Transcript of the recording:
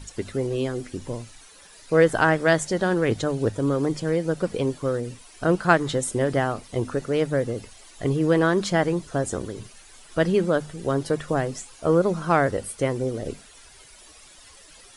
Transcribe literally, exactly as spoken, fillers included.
between the young people, for his eye rested on Rachel with a momentary look of inquiry, unconscious no doubt, and quickly averted, and he went on chatting pleasantly. But he looked, once or twice, a little hard at Stanley Lake.